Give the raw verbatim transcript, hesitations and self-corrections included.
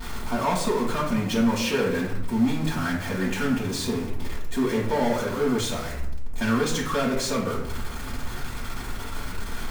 I also accompanied General Sheridan, who meantime had returned to the city, to a ball at Riverside, an aristocratic suburb.